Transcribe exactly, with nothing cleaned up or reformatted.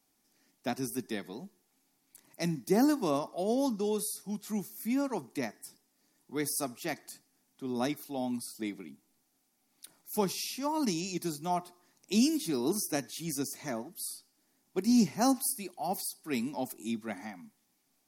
that is the devil, and deliver all those who through fear of death were subject to lifelong slavery. For surely it is not angels that Jesus helps, but he helps the offspring of Abraham.